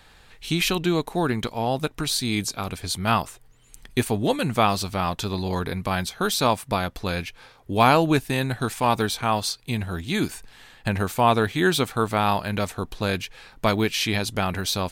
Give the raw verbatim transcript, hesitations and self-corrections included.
he shall do according to all that proceeds out of his mouth. If a woman vows a vow to the Lord and binds herself by a pledge while within her father's house in her youth, and her father hears of her vow and of her pledge by which she has bound herself